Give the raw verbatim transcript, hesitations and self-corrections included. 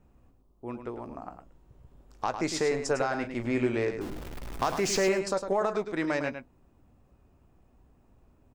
ఉంటూ ఉన్నాడు. అతిశయించడానికి వీలు లేదు, అతిశయించకూడదు ప్రియమైన